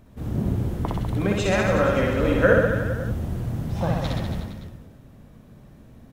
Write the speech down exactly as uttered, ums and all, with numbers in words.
What makes you happy around here? Really hurt? Thanks.